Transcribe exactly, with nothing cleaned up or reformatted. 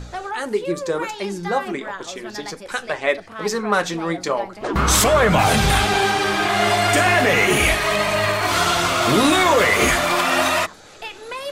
And it gives Dermot a lovely opportunity to pat the head of his imaginary dog. Simon! Danny! Louis!